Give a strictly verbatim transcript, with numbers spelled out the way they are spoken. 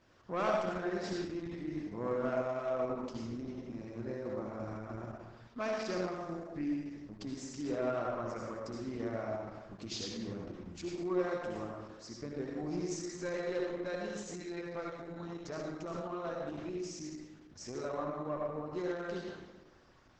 watu naishi vipi bora ukinielewa, maisha mafupi ukisikia kwanza fuatilia, ukishajua chukua hatua, usipende kuhisi zaidi ya kudadisi, lepa kumuita mtu amola dilisi, msela wangu wapo jera